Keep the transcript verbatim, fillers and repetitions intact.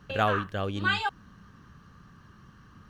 เราเรายิน